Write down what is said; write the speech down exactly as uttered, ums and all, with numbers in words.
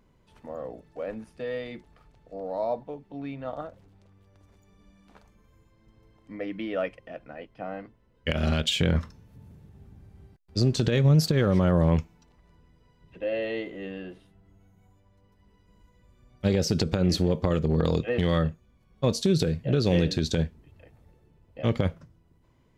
Tomorrow, Wednesday, probably not. Maybe like at nighttime. Gotcha. Isn't today Wednesday, or am I wrong? Today is... I guess it depends Tuesday. What part of the world you are. Oh, it's Tuesday. Yeah, it is only Tuesday. Tuesday. Yeah. Okay.